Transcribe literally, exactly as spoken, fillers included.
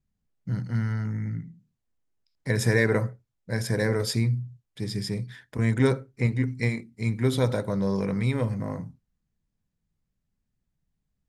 Mm, mm, el cerebro, el cerebro, sí, sí, sí, sí. Porque inclu- inclu- in- incluso hasta cuando dormimos, ¿no?